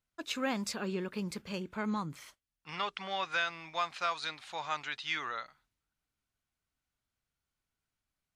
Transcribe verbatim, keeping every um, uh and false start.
What rent are you looking to pay per month? Not more than one thousand four hundred euro.